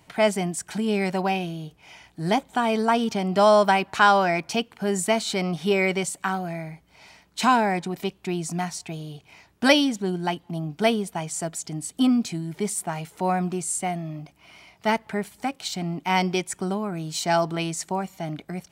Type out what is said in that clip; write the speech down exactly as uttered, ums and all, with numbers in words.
presence clear the way. Let thy light and all thy power take possession here this hour. Charge with victory's mastery. Blaze, blue lightning, blaze thy substance, into this thy form descend. That perfection and its glory shall blaze forth, and earth